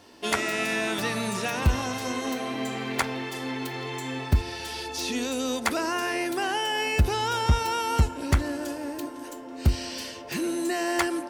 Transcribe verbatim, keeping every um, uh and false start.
lived and died to buy my pardon, an empty